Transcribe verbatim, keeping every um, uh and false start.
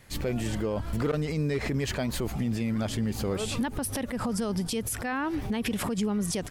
spędzić go w gronie innych mieszkańców, między innymi naszej miejscowości. Na pasterkę chodzę od dziecka. Najpierw chodziłam z dziadkiem.